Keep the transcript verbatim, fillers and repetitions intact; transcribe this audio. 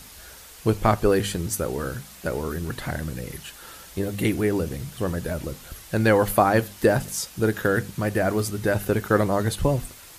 with populations that were that were in retirement age. You know, gateway living is where my dad lived. And there were five deaths that occurred. My dad was the death that occurred on August twelfth.